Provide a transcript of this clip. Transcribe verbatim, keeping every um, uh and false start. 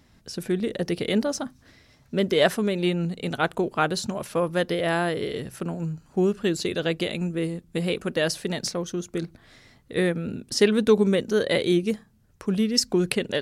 selvfølgelig, at det kan ændre sig. Men det er formentlig en, en ret god rettesnor for, hvad det er øh, for nogle hovedprioriteter, regeringen vil, vil have på deres finanslovsudspil. Øhm, selve dokumentet er ikke politisk godkendt,